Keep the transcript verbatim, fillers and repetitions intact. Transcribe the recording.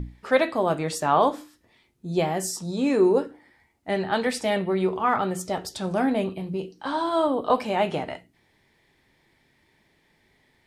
critical of yourself. Yes, you, and understand where you are on the steps to learning and be, oh, okay, I get it.